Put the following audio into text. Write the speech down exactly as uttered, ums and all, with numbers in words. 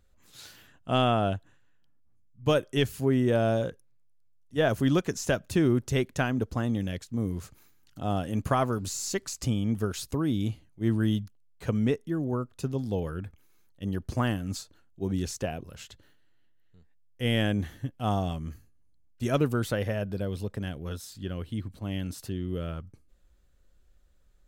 uh, but if we, uh, yeah, if we look at step two, take time to plan your next move. Uh, in Proverbs sixteen, verse three, we read, commit your work to the Lord and your plans will be established. And um, the other verse I had that I was looking at was, you know, he who plans to uh,